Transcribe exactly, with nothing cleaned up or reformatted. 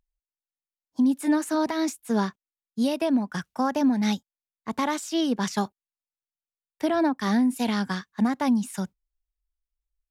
秘密の相談室は家でも学校でもない新しい場所。プロのカウンセラーがあなたにそっ